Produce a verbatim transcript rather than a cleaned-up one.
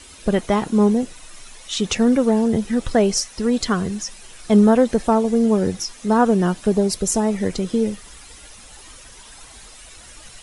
But at that moment she turned around in her place three times and muttered the following words, loud enough for those beside her to hear.